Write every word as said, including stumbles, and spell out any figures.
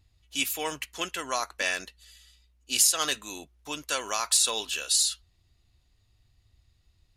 He formed punta rock band Isanigu Punta Rock Soldiers.